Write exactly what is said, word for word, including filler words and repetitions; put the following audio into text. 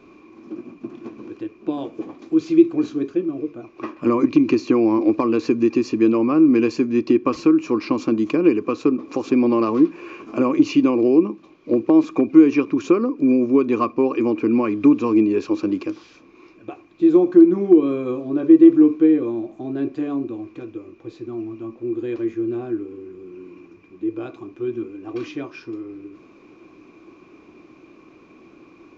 Peut-être pas aussi vite qu'on le souhaiterait, mais on repart. Alors, ultime question, hein. On parle de la C F D T, c'est bien normal, mais la C F D T n'est pas seule sur le champ syndical, elle n'est pas seule forcément dans la rue. Alors ici, dans le Rhône, on pense qu'on peut agir tout seul ou on voit des rapports éventuellement avec d'autres organisations syndicales? Bah, disons que nous, euh, on avait développé en, en interne, dans le cadre d'un précédent d'un congrès régional, euh, de débattre un peu de la recherche... Euh,